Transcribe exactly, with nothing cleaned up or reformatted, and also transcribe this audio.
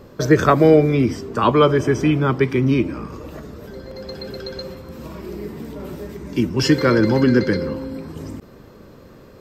de jamón y tabla de cecina pequeñina. Y música del móvil de Pedro.